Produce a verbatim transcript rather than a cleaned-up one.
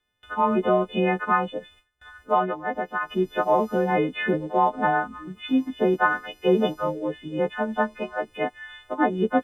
開咗 Care Crisis， 內容咧就集結咗佢係全國誒五千四百幾名嘅護士嘅親身經歷嘅，咁係以不